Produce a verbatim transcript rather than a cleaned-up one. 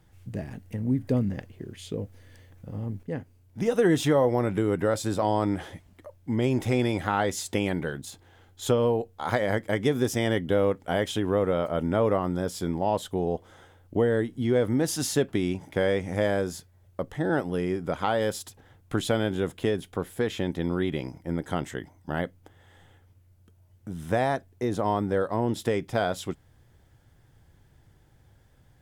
that. And we've done that here. So, um, yeah. The other issue I wanted to address is on maintaining high standards. So I, I give this anecdote. I actually wrote a, a note on this in law school, where you have Mississippi, okay, has apparently the highest percentage of kids proficient in reading in the country, right? That is on their own state tests.